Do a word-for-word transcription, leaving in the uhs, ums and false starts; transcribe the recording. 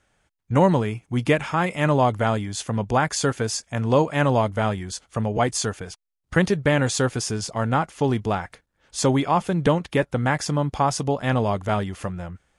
Normally, we get high analog values from a black surface and low analog values from a white surface. Printed banner surfaces are not fully black, so we often don't get the maximum possible analog value from them.